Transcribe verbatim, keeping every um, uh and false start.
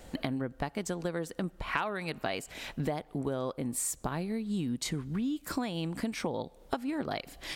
And Rebecca delivers empowering advice that will inspire you to reclaim control of your life.